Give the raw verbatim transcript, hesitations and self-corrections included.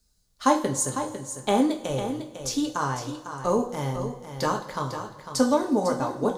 Hyphenson, N A T I O N dot com to learn more about what